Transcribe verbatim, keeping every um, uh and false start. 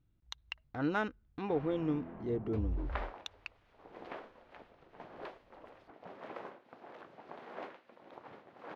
Anan ma hɔn enum yɛ eduonum.